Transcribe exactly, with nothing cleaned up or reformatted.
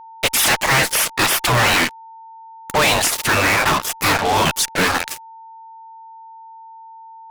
It separates the story twins from adults and world's birth.